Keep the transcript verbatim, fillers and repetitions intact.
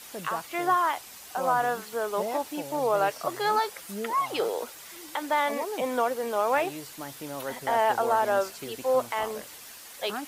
after that, a lot of the local people were like, okay, like, screw you. And then in northern Norway, uh, a lot of people and like